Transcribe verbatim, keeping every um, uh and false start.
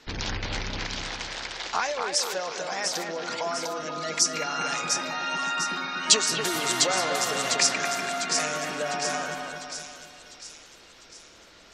I always felt that I had to work harder than the next guy, just to do as well as the next guy. And, uh,